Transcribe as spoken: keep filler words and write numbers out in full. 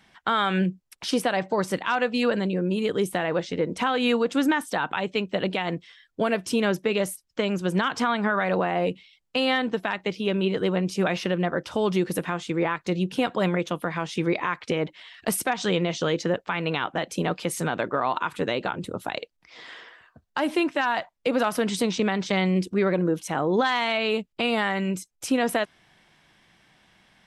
Um, she said, I forced it out of you. And then you immediately said, I wish I didn't tell you, which was messed up. I think that, again, one of Tino's biggest things was not telling her right away. And the fact that he immediately went to, I should have never told you because of how she reacted. You can't blame Rachel for how she reacted, especially initially to the, finding out that Tino kissed another girl after they got into a fight. I think that it was also interesting. She mentioned we were going to move to L A, and Tino said,